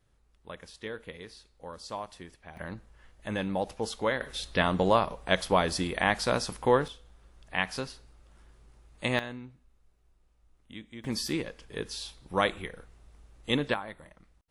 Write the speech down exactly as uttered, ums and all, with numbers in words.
like a staircase or a sawtooth pattern, and then multiple squares down below. X, Y, Z axis, of course, axis. And you, you can see it. It's right here in a diagram.